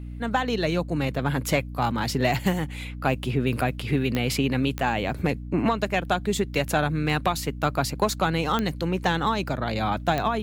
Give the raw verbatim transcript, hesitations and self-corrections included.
välillä joku meitä vähän tsekkaamaan silleen, kaikki hyvin, kaikki hyvin, ei siinä mitään. Ja me monta kertaa kysyttiin, että saadaan meidän passit takaisin ja koskaan ei annettu mitään aikarajaa tai